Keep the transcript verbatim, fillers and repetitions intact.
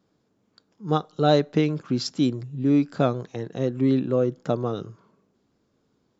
Mak Lai Peng Christine Liu Kang and Edwy Lyonet Talma